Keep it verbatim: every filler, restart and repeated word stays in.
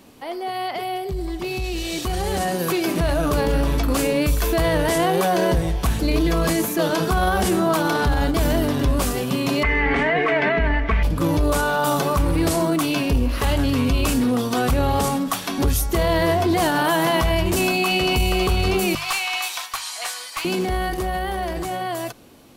على قلبي داب في هواك وكفاية ليل وسهر وعناد وهياك جوا عيوني حنين وغرام مشتاق لعيني قلبي نادى